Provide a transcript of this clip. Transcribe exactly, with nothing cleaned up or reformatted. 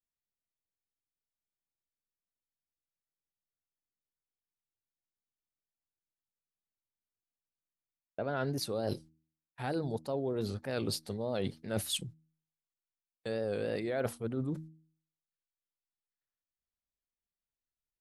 طب انا عندي سؤال. هل مطور الذكاء الاصطناعي نفسه آه، يعرف حدوده؟